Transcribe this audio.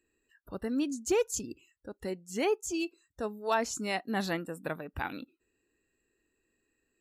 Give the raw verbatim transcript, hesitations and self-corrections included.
Potem mieć dzieci. To te dzieci to właśnie narzędzia zdrowej pełni.